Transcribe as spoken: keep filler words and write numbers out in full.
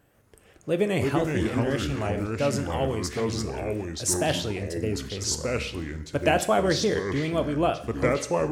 Living a healthy and nourishing life doesn't always go easy, especially in today's crazy world. But that's why we're here, doing what we love. But that's why